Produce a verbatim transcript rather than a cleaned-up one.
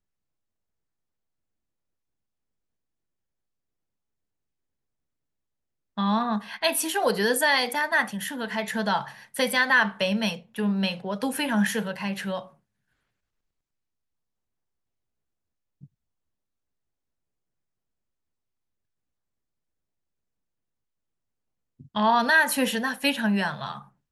哦，哎，其实我觉得在加拿大挺适合开车的，在加拿大、北美就是美国都非常适合开车。哦，那确实，那非常远了。